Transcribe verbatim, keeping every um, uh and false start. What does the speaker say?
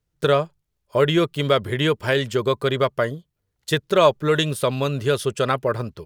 ଚିତ୍ର, ଅଡିଓ କିମ୍ବା video file ଯୋଗ କରିବା ପାଇଁ ଚିତ୍ର ଅପ୍‌ଲୋଡିଂ ସମ୍ବନ୍ଧୀୟ ସୂଚନା ପଢ଼ନ୍ତୁ ।